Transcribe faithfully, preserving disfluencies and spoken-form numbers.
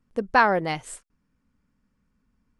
The Baroness.